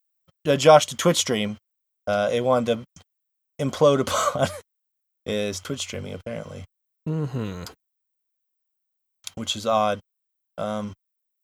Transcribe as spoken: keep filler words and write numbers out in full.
uh, Josh, the Twitch stream, uh, it wanted to implode upon is Twitch streaming, apparently. Mm-hmm. Which is odd. Um,